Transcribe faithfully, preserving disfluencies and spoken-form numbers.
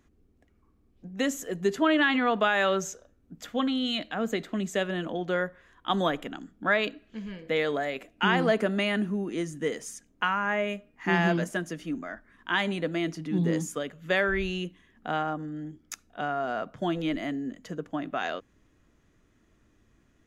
this the twenty-nine-year-old bios, twenty, I would say twenty-seven and older, I'm liking them, right? Mm-hmm. They're like, mm-hmm. I like a man who is this. I have mm-hmm. a sense of humor. I need a man to do mm-hmm. this. Like, very um, uh, poignant and to the point bios.